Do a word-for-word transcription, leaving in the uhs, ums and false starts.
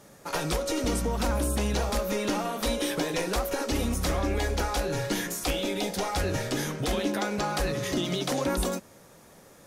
Anoche nos mojaste lovey lovey, when el laughter brings strong mental, spiritual, boy candal y mi corazón.